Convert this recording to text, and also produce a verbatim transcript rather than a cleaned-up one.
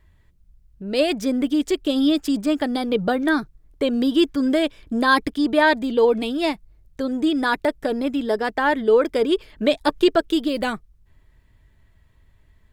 में जिंदगी च केइयें चीजें कन्नै निब्बड़नां ते मिगी तुं'दे नाटकी ब्यहार दी लोड़ नेईं ऐ। तुं'दी नाटक करने दी लगातार लोड़ करी में अक्की पक्की गेदा आं।